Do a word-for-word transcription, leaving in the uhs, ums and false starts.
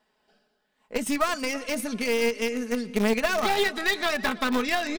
Es Iván, es, es, el que, es el que me graba. ¡Cállate, deja de tartamudear!